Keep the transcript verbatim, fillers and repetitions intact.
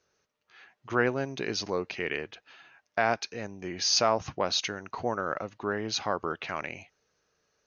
Grayland is located at in the southwestern corner of Grays Harbor County.